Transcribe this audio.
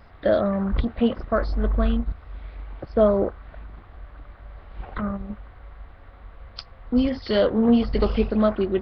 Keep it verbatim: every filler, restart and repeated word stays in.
the um, he paints parts of the plane. So um, we used to when we used to go pick them up, we would